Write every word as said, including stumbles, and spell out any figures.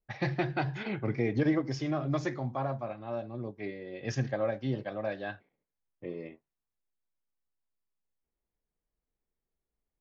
Porque yo digo que sí, no, no se compara para nada, ¿no? Lo que es el calor aquí y el calor allá. Eh,